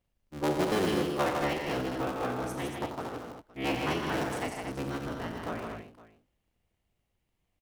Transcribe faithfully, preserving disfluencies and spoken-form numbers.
বহুতো লোক কৰ্তাই তেওঁলোকৰ কৰ্মচাৰীসকলক ৰেহাই আৰু স্বাস্থ্য বীমা প্ৰদান কৰে।